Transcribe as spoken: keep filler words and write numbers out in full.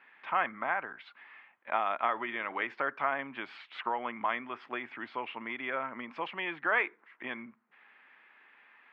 Time matters. Uh, are we going to waste our time just scrolling mindlessly through social media? I mean, social media is great in